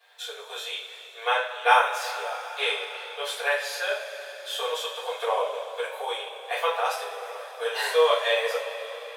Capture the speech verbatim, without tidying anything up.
sono così, ma l'ansia e lo stress sono sotto controllo, per cui è fantastico. Questo è esatto.